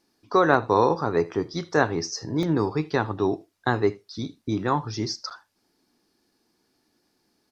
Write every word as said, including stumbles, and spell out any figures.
Il collabore avec le guitariste Nino Riccardo avec qui il enregistre '.